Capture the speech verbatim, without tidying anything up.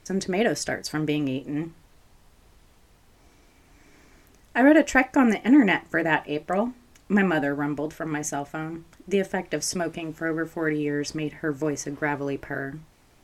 some tomato starts from being eaten. I read a trick on the internet for that, April. My mother rumbled from my cell phone. The effect of smoking for over forty years made her voice a gravelly purr.